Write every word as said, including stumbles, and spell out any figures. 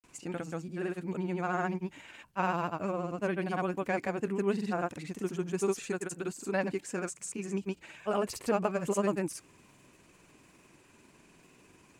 s tím rozdíly efektní odměňování a ta rodinná politika, jaká je to důležitá, takže ty služby jsou široce dostupné na těch severských zemích, ale třeba ve Slovenensku.